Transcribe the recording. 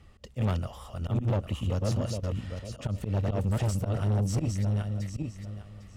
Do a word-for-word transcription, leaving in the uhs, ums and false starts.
Immer noch und unglaublich überzeugt. Trump will ergreifen fest an einen Sieg.